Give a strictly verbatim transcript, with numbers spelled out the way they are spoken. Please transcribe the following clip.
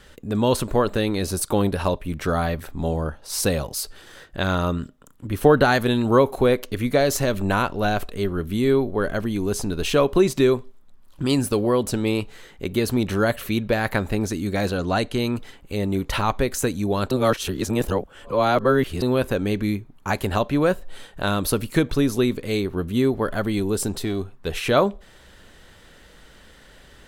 The most important thing is it's going to help you drive more sales. Um, before diving in real quick, if you guys have not left a review wherever you listen to the show, please do. It means the world to me. It gives me direct feedback on things that you guys are liking and new topics that you want to with that maybe I can help you with. Um, so if you could please leave a review wherever you listen to the show.